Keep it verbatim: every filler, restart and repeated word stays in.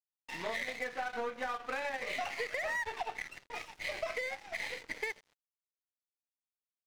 Mummy के साथ हो गया प्रैंक।